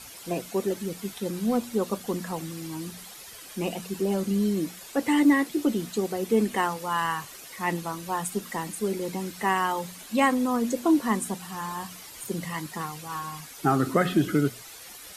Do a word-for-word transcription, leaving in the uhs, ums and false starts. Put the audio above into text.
และกฎระเบียบที่เข้มงวดเกี่ยวกับคนเข้าเมืองในอาทิตย์แล้วนี้ประธานาธิบดีโจไบเดนกล่าวว่าท่านหวังว่าสุดการช่วยเหลือดังกล่าวอย่างน้อยจะต้องผ่านสภาซึ่งท่านกล่าวว่า Now the question is for the